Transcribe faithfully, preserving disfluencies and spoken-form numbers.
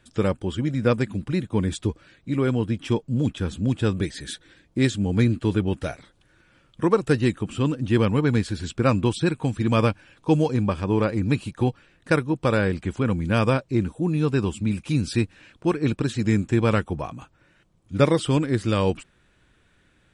Nuestra posibilidad de cumplir con esto, y lo hemos dicho muchas, muchas veces, es momento de votar. Roberta Jacobson lleva nueve meses esperando ser confirmada como embajadora en México, cargo para el que fue nominada en junio de dos mil quince por el presidente Barack Obama. La razón es la obstrucción